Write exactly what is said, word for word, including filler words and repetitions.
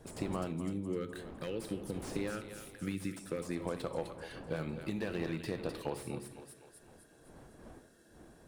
das Thema New Work aus? Wo kommt es her? Wie sieht es quasi heute auch ähm, in der Realität da draußen aus?